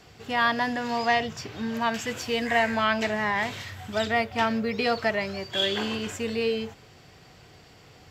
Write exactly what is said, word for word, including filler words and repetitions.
क्या आनंद मोबाइल हमसे छीन रहा है, मांग रहा है, बोल रहा है कि हम वीडियो करेंगे, तो ये इसीलिए